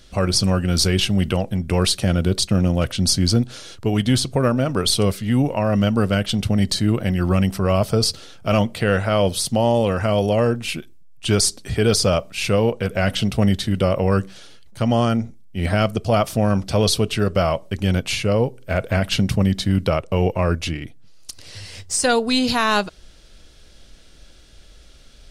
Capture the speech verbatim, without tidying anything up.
partisan organization. We don't endorse candidates during election season, but we do support our members. So if you are a member of Action twenty-two and you're running for office, I don't care how small or how large, just hit us up, show at action twenty-two dot org. Come on, you have the platform. Tell us what you're about. Again, it's show at action twenty-two dot org. So we have